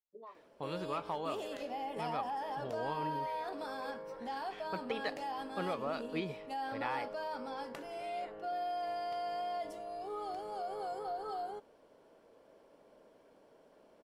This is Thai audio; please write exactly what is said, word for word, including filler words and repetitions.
ผมรู้สึกว่าเขาแบบมันแบบโหมันมันติดอ่ะมันแบบว่าอุ้ยไม่ได้